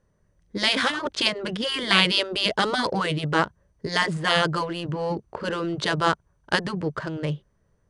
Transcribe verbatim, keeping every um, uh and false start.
ꯂꯩꯍꯥꯎ ꯆꯦꯟꯕꯒꯤ ꯂꯥꯏꯔꯦꯝꯕꯤ ꯑꯃ ꯑꯣꯏꯔꯤꯕ ꯂꯖꯖꯥ ꯒꯧꯔꯤꯕꯨ ꯈꯨꯔꯨꯝꯖꯕ ꯑꯗꯨꯕꯨ ꯈꯪꯅꯩ꯫